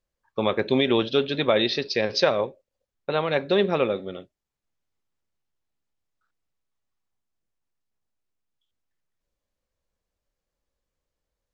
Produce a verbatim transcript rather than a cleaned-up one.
তোমাকে, তুমি রোজ রোজ যদি বাড়ি এসে চেঁচাও, তাহলে আমার একদমই ভালো লাগবে না।